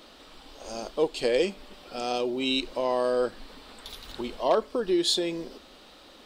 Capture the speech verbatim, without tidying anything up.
Uh, okay, uh, we are we are producing